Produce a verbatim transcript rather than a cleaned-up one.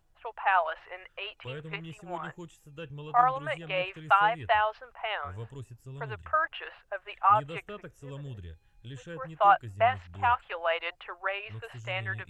Palace in eighteen fifty-one, Parliament gave five thousand pounds for the purchase of the objects exhibited, which were thought best calculated to raise the standard of